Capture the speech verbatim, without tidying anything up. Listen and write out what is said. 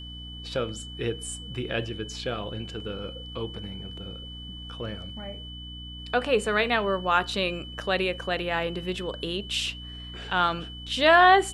shoves its the edge of its shell into the opening of the clam. Right. Okay, so right now we're watching Colletia colletii individual H um, just